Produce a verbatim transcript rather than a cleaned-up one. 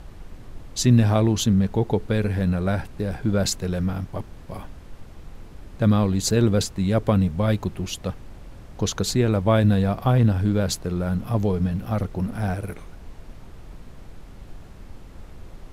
Sinne halusimme koko perheenä lähteä hyvästelemään pappaa. Tämä oli selvästi Japanin vaikutusta, koska siellä vainaja aina hyvästellään avoimen arkun äärellä.